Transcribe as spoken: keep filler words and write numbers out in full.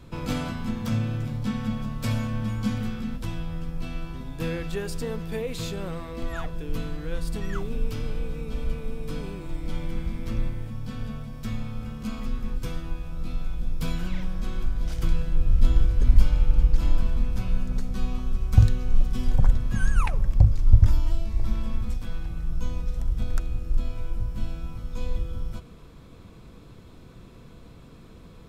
They're just impatient like the rest of me.